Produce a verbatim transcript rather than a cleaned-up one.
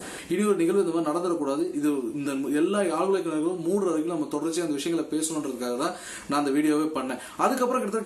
இனி ஒரு நிகழ்வு இந்த மாதிரி நடந்துடக்கூடாது. இது இந்த எல்லா ஆழ்வுலை கிணறுகளும் மூன்று வரைக்கும் நம்ம தொடர்ச்சியாக அந்த விஷயங்களை பேசணுன்றதுக்காக தான் நான் அந்த வீடியோவே பண்ணேன். அதுக்கப்புறம் கிட்டத்தட்ட